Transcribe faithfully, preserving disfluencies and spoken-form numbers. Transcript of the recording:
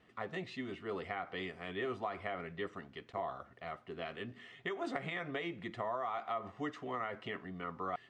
I think she was really happy, and it was like having a different guitar after that. And it was a handmade guitar, I, of which one I can't remember.